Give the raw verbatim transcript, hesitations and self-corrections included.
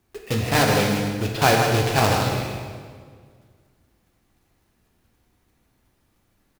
inhabiting the type locality.